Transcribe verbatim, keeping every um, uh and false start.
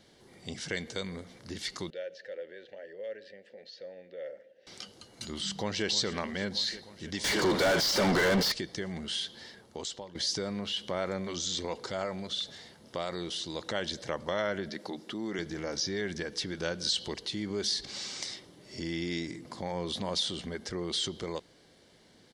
enfrentando dificuldades cada vez maiores em função da, dos congestionamentos e dificuldades tão grandes que temos os paulistanos para nos deslocarmos para os locais de trabalho, de cultura, de lazer, de atividades esportivas, e com os nossos metrôs superlotados.